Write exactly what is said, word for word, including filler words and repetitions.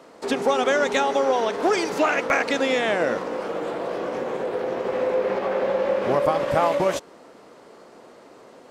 In front of Aric Almirola, green flag back in the air. Or if I'm Kyle Busch.